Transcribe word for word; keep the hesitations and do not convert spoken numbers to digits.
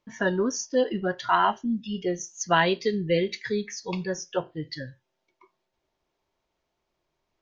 Verluste übertrafen die des Zweiten Weltkriegs um das Doppelte.